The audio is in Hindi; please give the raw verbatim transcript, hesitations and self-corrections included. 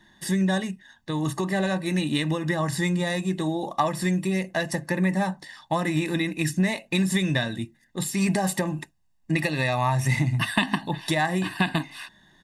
स्विंग डाली, तो उसको क्या लगा कि नहीं ये बॉल भी आउट स्विंग ही आएगी, तो वो आउट स्विंग के अ, चक्कर में था, और ये उन्हें- इसने इन स्विंग डाल दी, तो सीधा स्टंप निकल गया वहां से। वो क्या ही